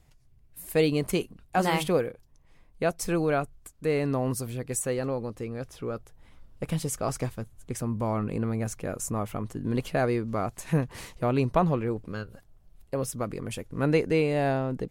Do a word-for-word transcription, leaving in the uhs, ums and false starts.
för ingenting. Alltså Nej. Förstår du? Jag tror att det är någon som försöker säga någonting och jag tror att jag kanske ska skaffa ett liksom, barn inom en ganska snar framtid. Men det kräver ju bara att jag och Limpan håller ihop, men jag måste bara be om ursäkt. Men det, det, det,